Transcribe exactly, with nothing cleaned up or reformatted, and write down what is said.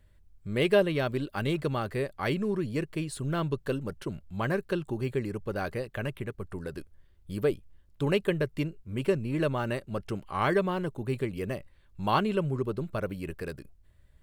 மேகாலயாவில் அநேகமாக ஐநூறு இயற்கை சுண்ணாம்புக்கல் மற்றும் மணற்கல் குகைகள் இருப்பதாக கணக்கிடப்பட்டுள்ளது, இவை துணைக் கண்டத்தின் மிக நீளமான மற்றும் ஆழமான குகைகள் என மாநிலம் முழுவதும் பரவியிருக்கிறது.